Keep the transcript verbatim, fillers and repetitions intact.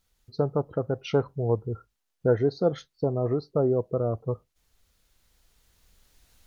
Producenta trafia trzech młodych: reżyser, scenarzysta i operator.